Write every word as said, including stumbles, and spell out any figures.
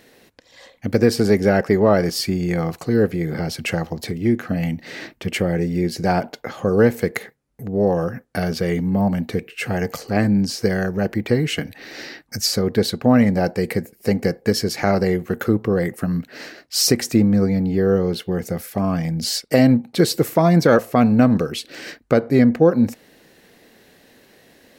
But this is exactly why the C E O of Clearview has to travel to Ukraine to try to use that horrific war as a moment to try to cleanse their reputation. It's so disappointing that they could think that this is how they recuperate from sixty million euros worth of fines. And just the fines are fun numbers. But the important